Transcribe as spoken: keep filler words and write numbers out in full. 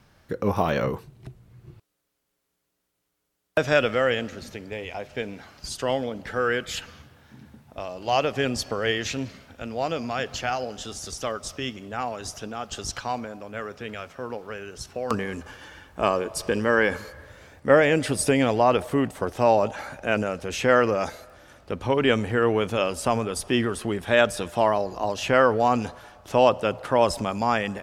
Ohio. I've had a very interesting day. I've been strongly encouraged, a lot of inspiration, and one of my challenges to start speaking now is to not just comment on everything I've heard already this forenoon. Uh, it's been very, very interesting and a lot of food for thought, and uh, to share the, the podium here with uh, some of the speakers we've had so far, I'll, I'll share one thought that crossed my mind.